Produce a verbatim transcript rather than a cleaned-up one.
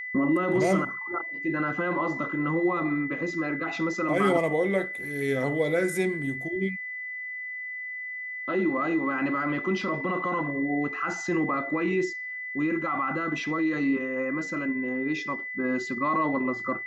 والله بص انا تمام. هحاول اعمل كده، انا فاهم قصدك ان هو بحيث ما يرجعش مثلا بعد. ايوه انا بقول لك إيه، هو لازم يكون. ايوه ايوه، يعني بقى ما يكونش ربنا كرمه واتحسن وبقى كويس ويرجع بعدها بشويه ي- مثلا يشرب سيجاره ولا سيجارتين